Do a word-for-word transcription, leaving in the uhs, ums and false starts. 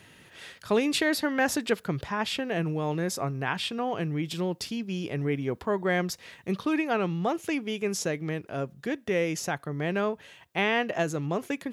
Colleen shares her message of compassion and wellness on national and regional T V and radio programs, including on a monthly vegan segment of Good Day Sacramento and as a monthly contributor